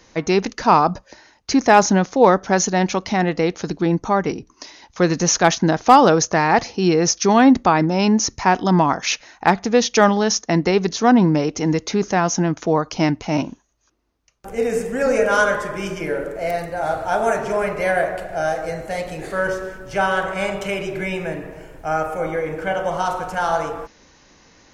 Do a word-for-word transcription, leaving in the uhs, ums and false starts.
by David Cobb, two thousand four presidential candidate for the Green Party. For the discussion that follows that, he is joined by Maine's Pat LaMarche, activist, journalist, and David's running mate in the two thousand four campaign. It is really an honor to be here, and uh, I want to join Derek uh, in thanking first John and Katie Greenman uh, for your incredible hospitality.